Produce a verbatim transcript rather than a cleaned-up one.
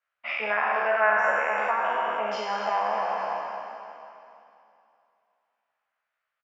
Chwila, dodawałam sobie odwagi i pędziłam dalej.